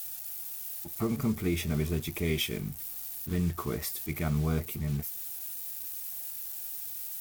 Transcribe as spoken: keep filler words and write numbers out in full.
Upon completion of his education, Lindquist began working in the